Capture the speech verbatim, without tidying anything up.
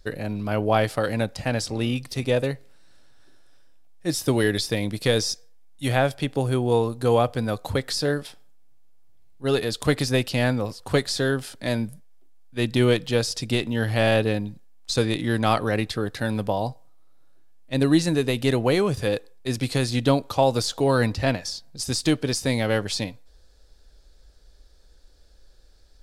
and my wife are in a tennis league together. It's the weirdest thing because you have people who will go up and they'll quick serve, really as quick as they can. They'll quick serve, and they do it just to get in your head and so that you're not ready to return the ball. And the reason that they get away with it is because you don't call the score in tennis. It's the stupidest thing I've ever seen.